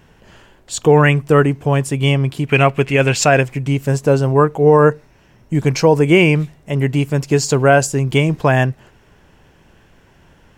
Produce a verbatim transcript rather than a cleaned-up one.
scoring thirty points a game and keeping up with the other side if your defense doesn't work, or you control the game and your defense gets to rest and game plan.